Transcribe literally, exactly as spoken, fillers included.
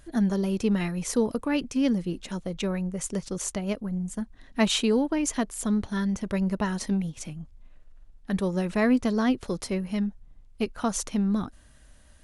and the Lady Mary saw a great deal of each other during this little stay at Windsor, as she always had some plan to bring about a meeting, and although very delightful to him, it cost him much.